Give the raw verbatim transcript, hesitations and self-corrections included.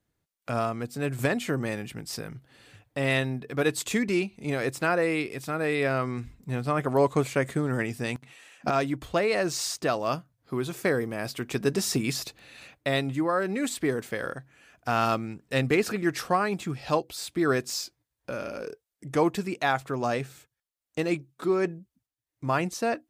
Um, it's an adventure management sim, and but it's two D. You know, it's not a it's not a um, you know, it's not like a Roller Coaster Tycoon or anything. Uh, you play as Stella, who is a ferry master to the deceased, and you are a new Spiritfarer. Um, and basically, you're trying to help spirits uh, go to the afterlife in a good mindset.